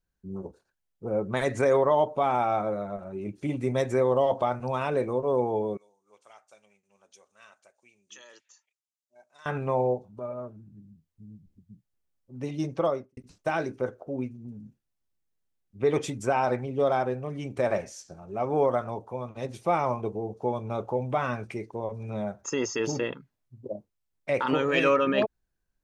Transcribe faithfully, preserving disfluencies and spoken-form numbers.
eh, mezza Europa, eh, il P I L di mezza Europa annuale, loro lo, lo trattano in una giornata, quindi certo. eh, hanno eh, degli introiti tali per cui velocizzare, migliorare non gli interessa. Lavorano con hedge fund, con, con, con banche, con eh, Sì, sì, sì. tutti. Ecco, hanno quei e loro me-